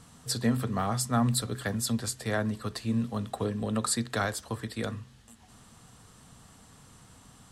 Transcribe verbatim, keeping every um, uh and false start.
Zudem von Maßnahmen zur Begrenzung des Teer-, Nikotin- und Kohlenmonoxidgehalts profitieren.